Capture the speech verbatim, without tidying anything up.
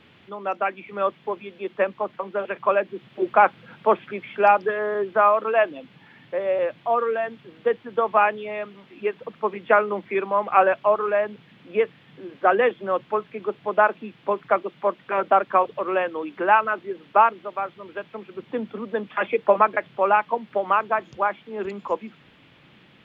no, nadaliśmy odpowiednie tempo. Sądzę, że koledzy w spółkach poszli w ślady za Orlenem. Orlen zdecydowanie jest odpowiedzialną firmą, ale Orlen jest zależny od polskiej gospodarki, polska gospodarka od Orlenu i dla nas jest bardzo ważną rzeczą, żeby w tym trudnym czasie pomagać Polakom, pomagać właśnie rynkowi